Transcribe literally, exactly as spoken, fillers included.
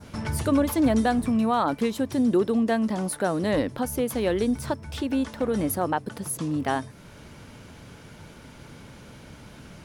스콧 모리슨 연방 총리와 빌 쇼튼 노동당 당수가 오늘 퍼스에서 열린 첫 티비 토론에서 맞붙었습니다.